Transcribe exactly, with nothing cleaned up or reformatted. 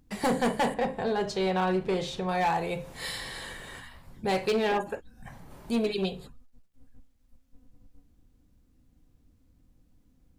La cena di pesce magari. Beh, quindi la nostra... Dimmi, dimmi.